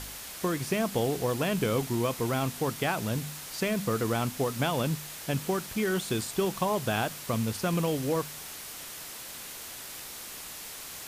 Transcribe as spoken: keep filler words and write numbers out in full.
For example, Orlando grew up around Fort Gatlin, Sanford around Fort Mellon, and Fort Pierce is still called that from the Seminole War.